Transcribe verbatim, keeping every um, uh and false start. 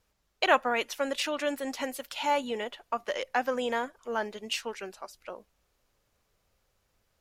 It operates from the Children's Intensive Care Unit of the Evelina London Children's Hospital.